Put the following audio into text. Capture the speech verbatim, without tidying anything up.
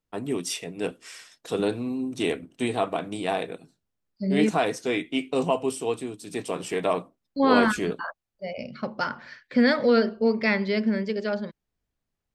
蛮有钱的，可能也对他蛮溺爱的，因为很厉他也是可以一二话不说就直接转学到国外哇，去了。对，好吧，可能我我感觉可能这个叫什么？